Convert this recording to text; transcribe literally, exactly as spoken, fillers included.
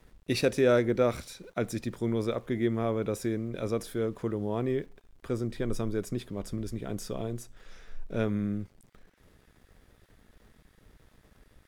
Ich hätte ja gedacht, als ich die Prognose abgegeben habe, dass sie einen Ersatz für Kolo Muani präsentieren. Das haben sie jetzt nicht gemacht, zumindest nicht eins zu eins. Ähm,